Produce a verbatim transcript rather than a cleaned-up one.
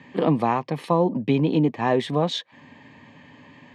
een waterval binnen in het huis was,